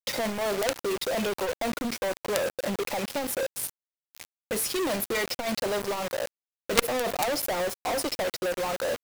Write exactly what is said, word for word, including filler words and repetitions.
turn more likely to undergo uncontrolled growth and become cancerous. As humans, we are trying to live longer, but if all of our cells also try to live longer,